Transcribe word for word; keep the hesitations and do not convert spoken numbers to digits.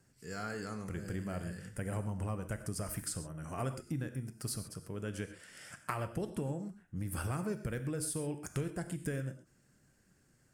Ja, áno, pri, primárne, je, je. Tak ja ho mám v hlave takto zafixovaného. Ale to, iné, iné, to som chcel povedať, že ale potom mi v hlave preblesol, a to je taký ten